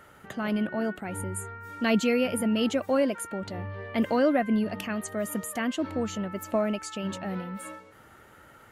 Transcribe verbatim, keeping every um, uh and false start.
Decline in oil prices. Nigeria is a major oil exporter, and oil revenue accounts for a substantial portion of its foreign exchange earnings.